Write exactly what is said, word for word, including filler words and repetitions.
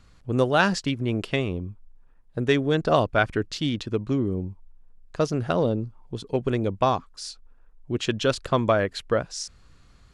When the last evening came, and they went up after tea to the Blue Room, Cousin Helen was opening a box which had just come by express.